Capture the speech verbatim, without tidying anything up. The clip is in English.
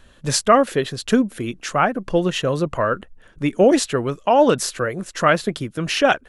The starfish's tube feet try to pull the shells apart. The oyster, with all its strength, tries to keep them shut.